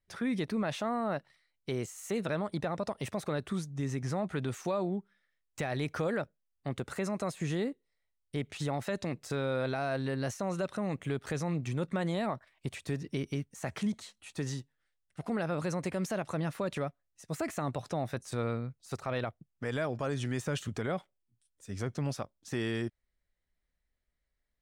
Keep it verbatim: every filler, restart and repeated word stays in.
trucs et tout, machin. Et c'est vraiment hyper important. Et je pense qu'on a tous des exemples de fois où t'es à l'école, on te présente un sujet, et puis en fait, on te, la, la, la séance d'après, on te le présente d'une autre manière, et, tu te, et, et ça clique. Tu te dis, pourquoi on me l'a pas présenté comme ça la première fois, tu vois? C'est pour ça que c'est important, en fait, ce, ce travail-là. Mais là, on parlait du message tout à l'heure. C'est exactement ça. C'est...